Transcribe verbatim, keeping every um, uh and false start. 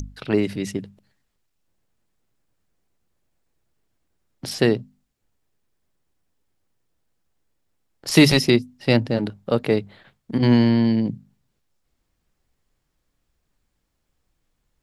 Re difícil. Sí, sí, sí, sí, sí, entiendo. Ok. Mm,